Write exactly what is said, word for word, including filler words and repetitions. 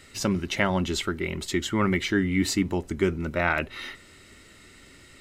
some of the challenges for games too, because we want to make sure you see both the good and the bad.